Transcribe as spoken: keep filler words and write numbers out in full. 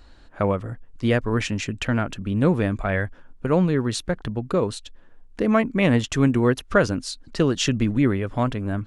However, the apparition should turn out to be no vampire, but only a respectable ghost. They might manage to endure its presence till it should be weary of haunting them.